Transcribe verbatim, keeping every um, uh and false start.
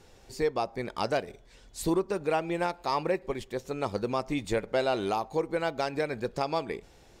બાતમીના આધારે સુરત ગ્રામ્યના કામરેજ પોલીસ સ્ટેશનના હદમાંથી ઝડપાયેલા લાખો રૂપિયાના ગાંજાના જથ્થા મામલે